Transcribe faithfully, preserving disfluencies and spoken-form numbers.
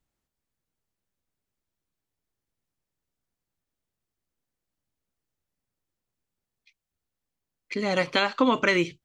Claro, estabas como predispuesta